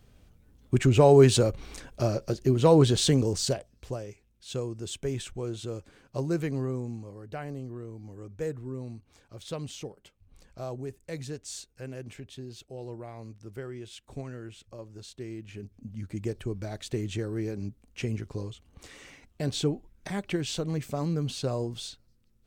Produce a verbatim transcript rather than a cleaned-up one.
which was always a, uh, a it was always a single set play. So the space was a, a living room or a dining room or a bedroom of some sort, uh, with exits and entrances all around the various corners of the stage, and you could get to a backstage area and change your clothes. And so actors suddenly found themselves